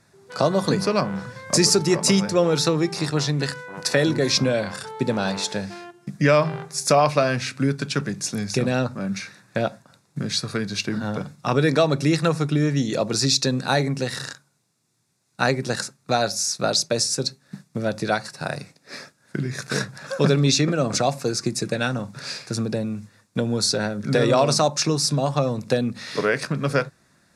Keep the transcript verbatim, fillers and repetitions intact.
Kann noch ein bisschen. So lange. Es ist so die Zeit, wo man so wirklich wahrscheinlich die Felge ist nahe bei den meisten. Ja, das Zahnfleisch blutet schon ein bisschen. So. Genau. Mensch. Ja. Man ist so ein bisschen in der Stümpe. Ja. Aber dann gehen wir gleich noch auf den Glühwein. Aber es ist dann eigentlich... Eigentlich wäre es besser, man wäre direkt heim. Vielleicht, ja. Oder man ist immer noch am Arbeiten, das gibt es ja dann auch noch. Dass man dann noch muss, äh, den ja. Jahresabschluss machen und dann... Projekt mit noch fertig.